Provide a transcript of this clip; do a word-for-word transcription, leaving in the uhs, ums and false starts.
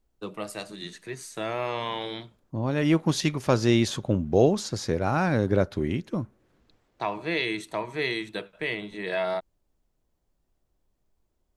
do processo de inscrição. Olha, e eu consigo fazer isso com bolsa, será? É gratuito? Talvez, talvez, depende.